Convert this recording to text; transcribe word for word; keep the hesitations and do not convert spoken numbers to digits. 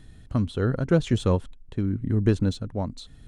Pump, sir, address yourself to your business at once.